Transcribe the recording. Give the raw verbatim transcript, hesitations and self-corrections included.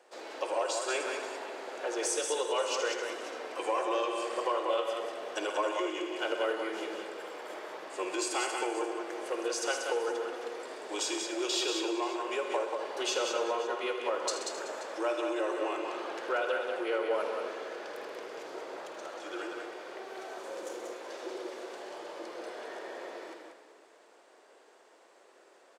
of our strength, as a symbol of our strength, of our love, of our love, and of our union, and of our union. From this time forward, from this time forward, we shall, we shall no longer be apart. We shall no longer be apart. Rather, we are one. Rather, we are one.